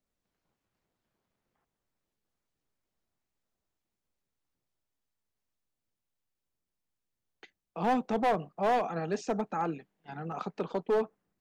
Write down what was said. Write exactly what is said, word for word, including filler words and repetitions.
اه طبعا، اه انا لسه بتعلم، يعني انا اخدت الخطوه